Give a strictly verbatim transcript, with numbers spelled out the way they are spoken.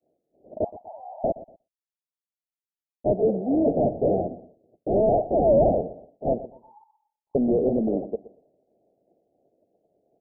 Every year has been all, all of from your enemies.